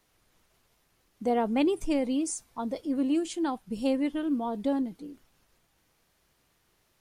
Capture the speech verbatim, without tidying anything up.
There are many theories on the evolution of behavioral modernity.